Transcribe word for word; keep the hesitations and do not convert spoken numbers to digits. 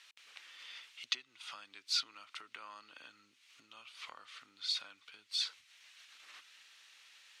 He didn't find it soon after dawn and not far from the sandpits.